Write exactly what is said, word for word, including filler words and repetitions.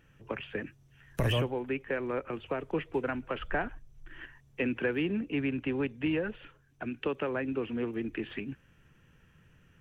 per cent. Perdó? Això vol dir que la, els barcos podran pescar entre vint i vint-i-vuit dies en tot l'any dos mil vint-i-cinc.